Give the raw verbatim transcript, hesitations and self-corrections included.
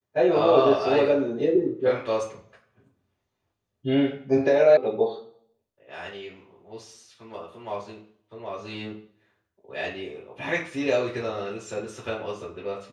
أيوه هو ده، س آه، هو ده أيوه، فهمت قصدك. إمم، أنت إيه رأيك في الطباخ؟ يعني بُص، فيلم فيلم عظيم، فيلم عظيم، ويعني وفي حاجات كتيرة أوي كده أنا لسه لسه فاهم قصدك دلوقتي.